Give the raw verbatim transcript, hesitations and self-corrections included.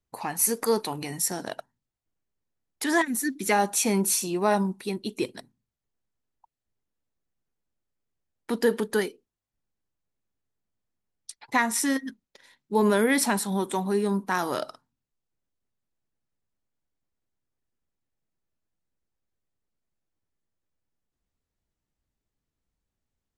款式各种颜色的，就是还是比较千奇万变一点的。不对不对，它是我们日常生活中会用到的。